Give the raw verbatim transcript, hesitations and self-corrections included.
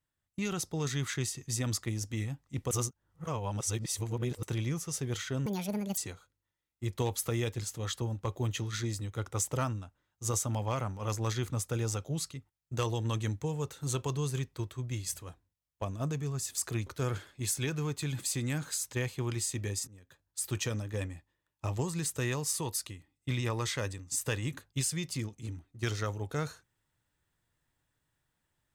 и, расположившись в земской избе и позаправом застрелился совершенно неожиданно для всех. И то обстоятельство, что он покончил с жизнью как-то странно, за самоваром, разложив на столе закуски, дало многим повод заподозрить тут убийство. Понадобилось вскрыть. Доктор и следователь в сенях стряхивали с себя снег, стуча ногами, а возле стоял Соцкий, Илья Лошадин, старик, и светил им, держа в руках